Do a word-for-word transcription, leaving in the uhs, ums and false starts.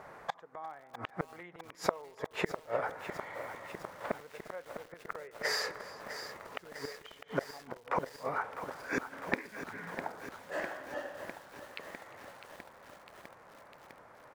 to bind, the bleeding soul to cure, and with the treasure of his grace to enrich the humble poor.